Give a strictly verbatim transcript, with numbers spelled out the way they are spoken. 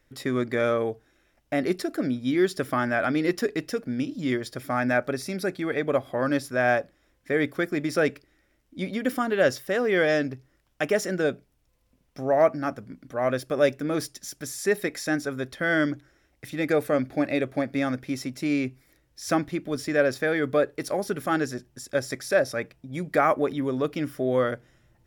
two ago. And it took him years to find that. I mean, it took it took me years to find that, but it seems like you were able to harness that very quickly because, like, you, you defined it as failure, and I guess in the broad, not the broadest, but, like, the most specific sense of the term, if you didn't go from point A to point B on the P C T, some people would see that as failure, but it's also defined as a, a success. Like, you got what you were looking for,